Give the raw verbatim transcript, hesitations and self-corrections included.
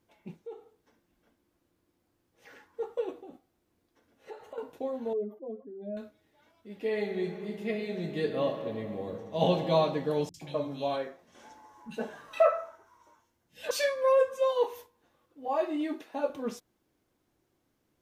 Poor motherfucker, man. He can't even, he can't even get up anymore. Oh god, the girl's coming by. She runs off. Why do you pepper